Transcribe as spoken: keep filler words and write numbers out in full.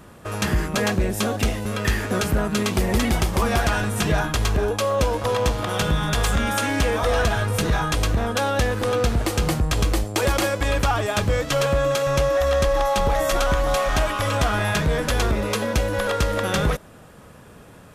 Oh yeah, it's okay. Don't stop me getting. Oh yeah, dance ya. Oh oh oh. See see yeah. Oh yeah, dance ya. Now now echo. Oh yeah, baby, fire bejo.